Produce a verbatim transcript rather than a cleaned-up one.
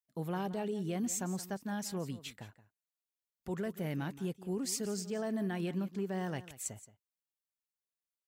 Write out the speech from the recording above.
Ovládali jen samostatná slovíčka. Podle témat je kurz rozdělen na jednotlivé lekce.